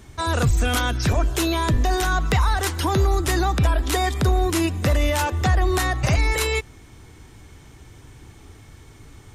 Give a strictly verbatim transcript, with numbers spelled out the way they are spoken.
रसना छोटियां गल्लां प्यार थोनू दिलों कर दे तू भी करया कर मैं